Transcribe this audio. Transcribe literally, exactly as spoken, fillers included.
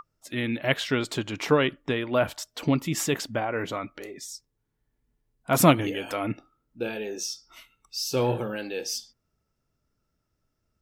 in extras to Detroit, they left twenty-six batters on base. That's not going to yeah, get done. That is so horrendous.